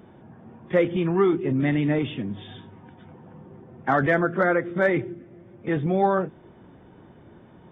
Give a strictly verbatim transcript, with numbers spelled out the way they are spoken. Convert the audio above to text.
taking root in many nations. Our democratic faith is more